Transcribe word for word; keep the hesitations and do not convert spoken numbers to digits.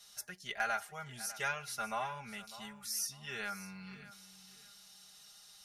aspect qui est à la fois musical, sonore, mais qui est aussi... Euh,